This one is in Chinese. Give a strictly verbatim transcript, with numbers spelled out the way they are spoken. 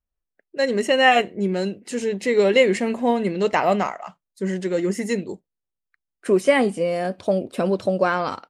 那你们现在你们就是这个烈屿深空，你们都打到哪儿了？就是这个游戏进度。主线已经通全部通关了，